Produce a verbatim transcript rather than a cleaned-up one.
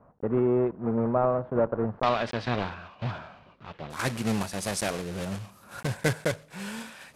Jadi minimal sudah terinstall S S L lah. Wah, apalagi nih Mas S S L gitu ya.